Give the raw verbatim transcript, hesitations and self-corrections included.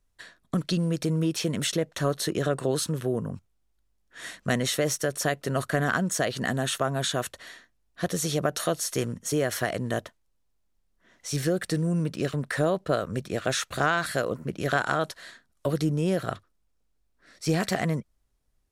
und ging mit den Mädchen im Schlepptau zu ihrer großen Wohnung. Meine Schwester zeigte noch keine Anzeichen einer Schwangerschaft, hatte sich aber trotzdem sehr verändert. Sie wirkte nun mit ihrem Körper, mit ihrer Sprache und mit ihrer Art ordinärer. Sie hatte einen